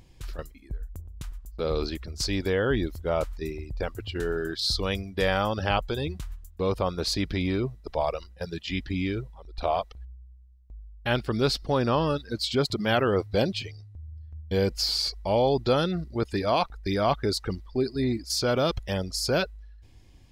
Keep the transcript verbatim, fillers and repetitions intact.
from either. So as you can see there, you've got the temperature swing down happening, both on the C P U, the bottom, and the G P U on the top. And from this point on, it's just a matter of benching. It's all done with the A U C. The A U C is completely set up and set.